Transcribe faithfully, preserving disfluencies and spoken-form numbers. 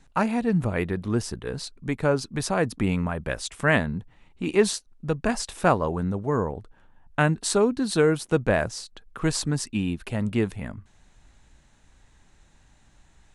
I had invited Lycidas because, besides being my best friend, he is the best fellow in the world, and so deserves the best Christmas Eve can give him.